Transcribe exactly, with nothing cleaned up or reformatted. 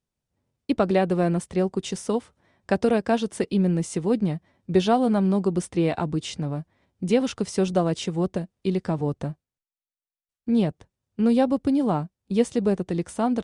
И, поглядывая на стрелку часов, которая, кажется, именно сегодня бежала намного быстрее обычного, девушка все ждала чего-то или кого-то. Нет, но я бы поняла, если бы этот Александр